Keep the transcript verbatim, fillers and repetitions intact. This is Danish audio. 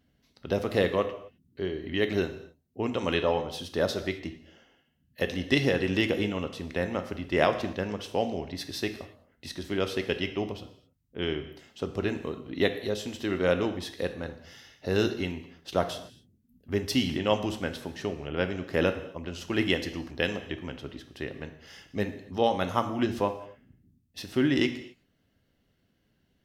Og derfor kan jeg godt øh, i virkeligheden undre mig lidt over, at jeg synes, det er så vigtigt, at lige det her, det ligger ind under Team Danmark, fordi det er jo Team Danmarks formål, de skal sikre. De skal selvfølgelig også sikre, at de ikke doper sig. Øh, så på den måde, jeg, jeg synes, det ville være logisk, at man havde en slags ventil, en ombudsmandsfunktion, eller hvad vi nu kalder den. Om den skulle ligge i Antidoping Danmark, det kunne man så diskutere. Men, men hvor man har mulighed for, selvfølgelig ikke